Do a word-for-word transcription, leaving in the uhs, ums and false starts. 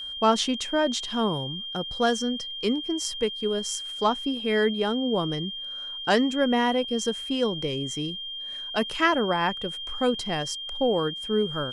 While she trudged home, a pleasant, inconspicuous, fluffy-haired young woman, undramatic as a field daisy, a cataract of protest poured through her.